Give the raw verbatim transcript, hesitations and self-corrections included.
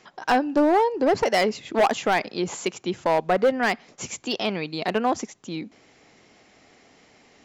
Um, the one, the website that I watch right is sixty four, but then right, sixty end already. I don't know sixty.